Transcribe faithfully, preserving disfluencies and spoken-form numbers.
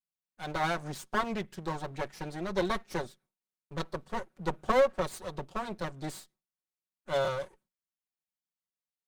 and I have responded to those objections in other lectures. But the, pur the purpose or the point of this uh,